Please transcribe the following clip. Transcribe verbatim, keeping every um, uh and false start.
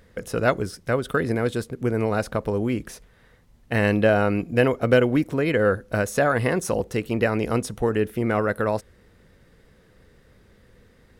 So that was that was crazy. And that was just within the last couple of weeks. And um, then about a week later, uh, Sarah Hansel taking down the unsupported female record all